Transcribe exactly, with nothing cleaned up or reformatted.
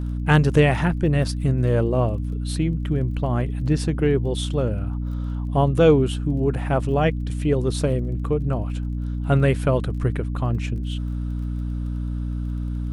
and their happiness in their love seemed to imply a disagreeable slur on those who would have liked to feel the same and could not, and they felt a prick of conscience.